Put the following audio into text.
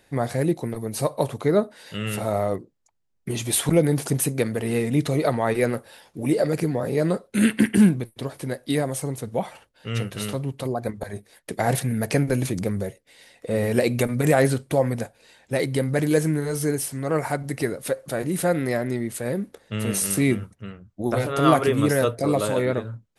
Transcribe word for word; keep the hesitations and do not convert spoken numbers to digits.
مع خالي كنا بنسقط وكده. امم. فمش بسهولة ان انت تمسك جمبريه، ليه طريقة معينة وليه اماكن معينة بتروح تنقيها مثلا في البحر عشان امم. تصطاد وتطلع جمبري، تبقى عارف ان المكان ده اللي في الجمبري. آه لا الجمبري عايز الطعم ده، لا الجمبري لازم ننزل السنارة لحد كده. ف... فدي فن يعني، فاهم، في الصيد. امم. تعرف ان انا وتطلع عمري ما كبيرة اصطدت تطلع والله قبل صغيرة. كده.